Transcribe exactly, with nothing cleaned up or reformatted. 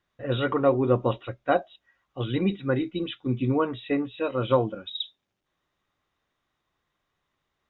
és reconeguda pels tractats, els límits marítims continuen sense resoldre's.